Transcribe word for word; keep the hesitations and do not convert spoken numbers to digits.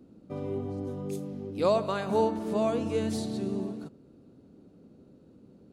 You're my hope for years to